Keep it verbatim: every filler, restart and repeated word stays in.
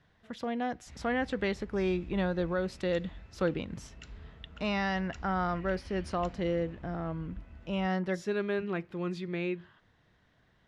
for soy nuts. Soy nuts are basically, you know, the roasted soybeans, and um, roasted, salted, um, and they're cinnamon, like the ones you made.